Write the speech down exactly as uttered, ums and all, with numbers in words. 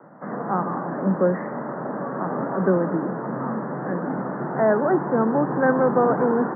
uh, English uh, ability. And uh, what is your most memorable English